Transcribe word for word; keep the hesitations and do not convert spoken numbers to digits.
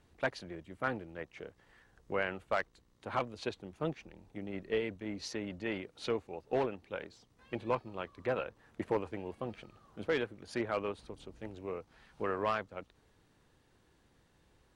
complexity that you find in nature, where in fact to have the system functioning you need A, B, C, D, so forth, all in place, interlocking like together before the thing will function. It's very difficult to see how those sorts of things were, were arrived at